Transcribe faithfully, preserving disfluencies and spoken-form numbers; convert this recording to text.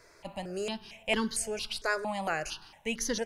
A pandemia eram pessoas que estavam em lares. Daí que seja